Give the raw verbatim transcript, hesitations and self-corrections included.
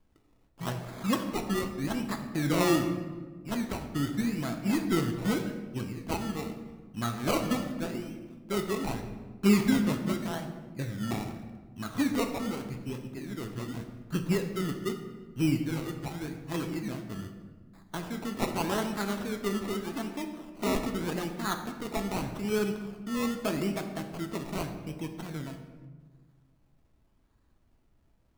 Phải hết tốc lực ngăn chặn từ đầu, ngăn chặn từ khi mà ý tưởng hết của những cán bộ mà lợi dụng cái cơ sở này từ khi còn sơ khai để mà mà không cho cán bộ thực hiện cái ý tưởng này, thực hiện cái mục đích vì cái lợi ích xã hội hay là ý tưởng của mình. À, sư tôi cảm ơn phó giáo sư tiến sĩ Vũ Văn Phúc, phó chủ tịch hội đồng khoa học các cơ quan đảng trung ương, nguyên tổng biên tập tạp chí Cộng sản về cuộc trao đổi này.